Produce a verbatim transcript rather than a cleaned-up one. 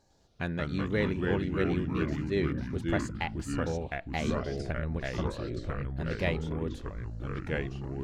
and that and you really, really, all you really, really needed to do really was press X or A, depending on which console you were playing, and the game would.